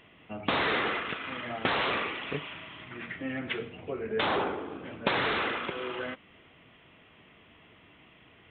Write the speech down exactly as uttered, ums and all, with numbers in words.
You can just put it in. And then